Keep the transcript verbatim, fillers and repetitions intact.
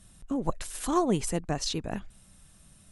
"Oh, what folly," said Bathsheba.